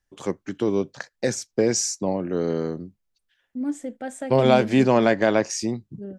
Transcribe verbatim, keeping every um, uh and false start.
d'autres- plutôt d'autres espèces dans le, Moi, c'est pas ça dans qui la vie, dans m'intéresse. la galaxie.